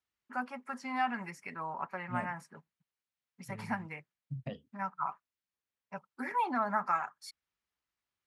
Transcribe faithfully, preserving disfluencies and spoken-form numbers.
崖っぷちにあるんですけど、当たりはい。前なんですけど、うん。岬なんで。はい。なんか、やっぱ海のなんか